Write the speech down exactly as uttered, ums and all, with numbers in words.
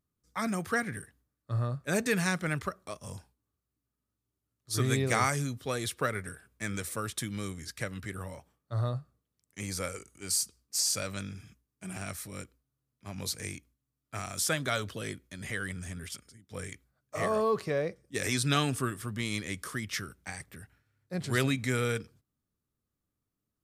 I know Predator. Uh-huh. And that didn't happen in Pre- Uh-oh. So really? The guy who plays Predator in the first two movies, Kevin Peter Hall, uh-huh. he's a this seven and a half foot, almost eight. Uh, same guy who played in Harry and the Hendersons. He played Harry. Oh, okay. Yeah, he's known for, for being a creature actor. Interesting. Really good.